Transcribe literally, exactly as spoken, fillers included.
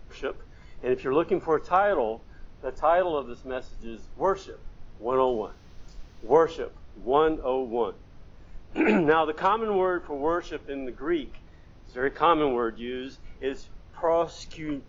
worship. And if you're looking for a title, the title of this message is Worship one oh one. Worship one oh one. Now, the common word for worship in the Greek, it's a very common word used, is proskuneo.